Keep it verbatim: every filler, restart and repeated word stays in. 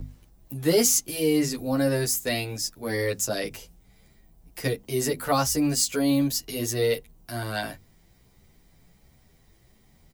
This is one of those things where it's like, could, is it crossing the streams? Is it, uh,